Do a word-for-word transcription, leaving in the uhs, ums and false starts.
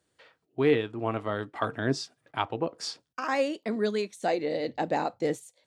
with one of our partners, Apple Books. I am really excited about this